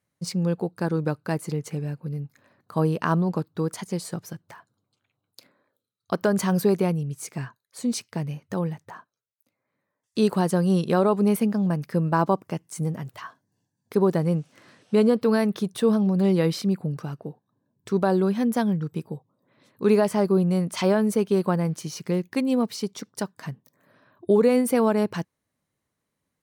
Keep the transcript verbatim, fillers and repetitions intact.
식물 꽃가루 몇 가지를 제외하고는 거의 아무것도 찾을 수 없었다. 어떤 장소에 대한 이미지가 순식간에 떠올랐다. 이 과정이 여러분의 생각만큼 마법 같지는 않다. 그보다는 몇 년 동안 기초학문을 열심히 공부하고 두 발로 현장을 누비고 우리가 살고 있는 자연세계에 관한 지식을 끊임없이 축적한 오랜 세월의 바